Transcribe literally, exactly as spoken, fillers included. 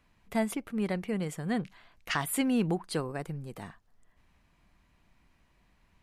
단 슬픔이란 표현에서는 가슴이 목적어가 됩니다.